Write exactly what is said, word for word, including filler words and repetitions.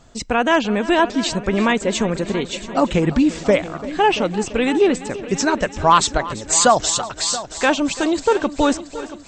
С продажами вы отлично понимаете, о чем идет речь. Okay, to be fair. Хорошо, для справедливости. It's not that prospecting itself sucks. Скажем, что не столько поиск